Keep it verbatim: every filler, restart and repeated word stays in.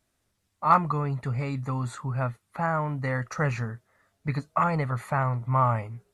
I'm going to hate those who have found their treasure, because I never found mine.